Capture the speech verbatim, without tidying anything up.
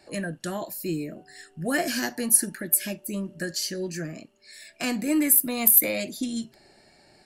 in adult field? What happened to protecting the children? And then this man said he